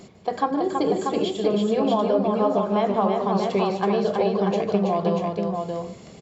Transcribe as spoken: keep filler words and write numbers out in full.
The company switched to the new model because of manpower constraints under the old contracting model.